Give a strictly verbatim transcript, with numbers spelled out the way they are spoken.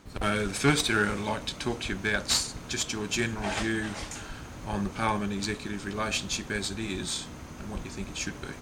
So the first area I'd like to talk to you about is just your general view on the Parliament executive relationship as it is and what you think it should be.